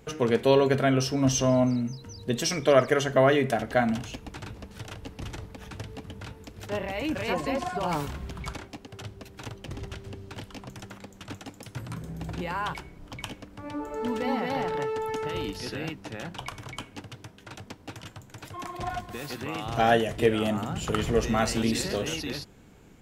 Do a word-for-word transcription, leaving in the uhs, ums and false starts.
Porque todo lo que traen los unos son... De hecho son todos arqueros a caballo y tarcanos. Vaya, qué bien. Sois los más listos.